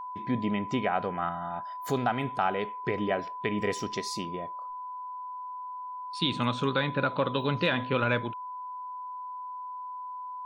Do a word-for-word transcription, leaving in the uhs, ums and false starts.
più dimenticato ma fondamentale per, gli al- per i tre successivi, ecco. Sì, sono assolutamente d'accordo con te, anche io la reputo